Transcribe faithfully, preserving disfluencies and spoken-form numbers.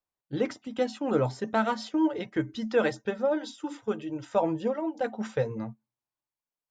L'explication de leur séparation est que Peter Espevoll souffre d'une forme violente d'acouphènes.